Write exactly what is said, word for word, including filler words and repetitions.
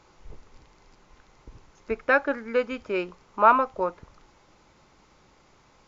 спектакль для детей мама кот